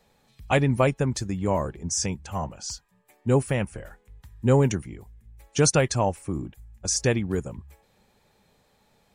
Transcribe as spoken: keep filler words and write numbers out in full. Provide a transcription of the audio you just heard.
I'd invite them to the yard in Saint Thomas. No fanfare, no interview, just Ital food, a steady rhythm,